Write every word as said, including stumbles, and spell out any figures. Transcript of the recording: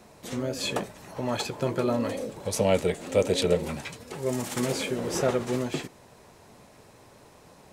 Mulțumesc și vă mai așteptăm pe la noi. O să mai trec. Toate cele bune. Vă mulțumesc și o seară bună și